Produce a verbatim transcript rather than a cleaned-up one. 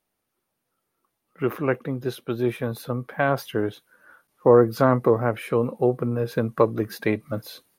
Reflecting this position, some pastors, for example, have shown openness in public statements.